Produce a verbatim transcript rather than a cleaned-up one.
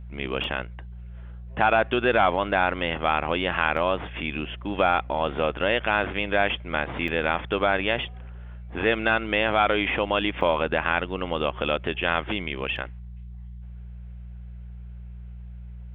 می باشند. تردد روان در محورهای هراز، فیروزکوه و آزادراه قزوین رشت مسیر رفت و برگشت. ضمناً محورهای شمالی فاقد هر گونه مداخلات جوی می باشند.